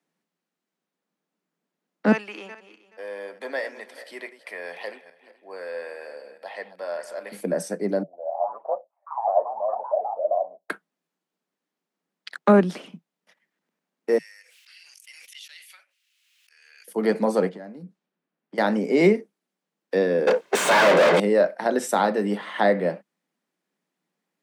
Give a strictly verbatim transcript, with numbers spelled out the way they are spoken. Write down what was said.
قولي ايه. آه، بما ان تفكيرك آه، حلو، وبحب اسالك في الاسئله العميقه، فعايز النهارده اسالك سؤال عميق. قولي. آه، انت شايفه في وجهه نظرك يعني يعني ايه آه، السعاده؟ يعني هي هل السعاده دي حاجه